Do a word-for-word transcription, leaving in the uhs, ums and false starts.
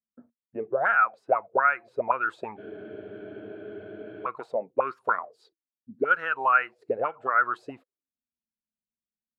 then perhaps help write some other singles. Focus on both fronts. Good headlights can help drivers see